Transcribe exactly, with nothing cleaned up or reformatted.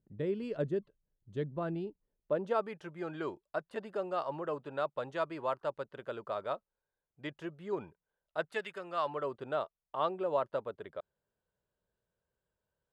Daily Ajit, Jagbani, Punjabi ట్రిబ్యూన్లు అత్యధికంగా అమ్ముడవుతున్న పంజాబీ వార్తాపత్రికలు కాగా, ది ట్రిబ్యూన్ అత్యధికంగా అమ్ముడవుతున్న ఆంగ్ల వార్తాపత్రిక.